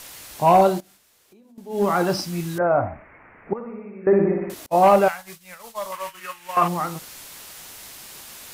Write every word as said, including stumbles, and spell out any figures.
قال امضوا على اسم الله وذهب إليه. قال عن ابن عمر رضي الله عنه